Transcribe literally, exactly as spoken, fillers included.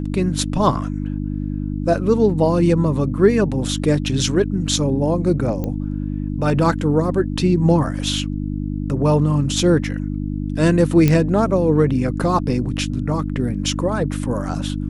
Hopkins Pond, that little volume of agreeable sketches written so long ago by Doctor Robert T. Morris, the well-known surgeon. And if we had not already a copy which the doctor inscribed for us,